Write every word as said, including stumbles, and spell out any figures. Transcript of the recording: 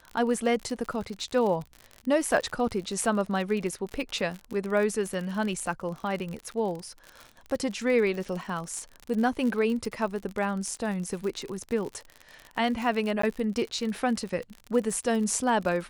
I was led to the cottage door. No such cottage as some of my readers will picture, with roses and honeysuckle hiding its walls, but a dreary little house, with nothing green to cover the brown stones of which it was built, and having an open ditch in front of it, with a stone slab over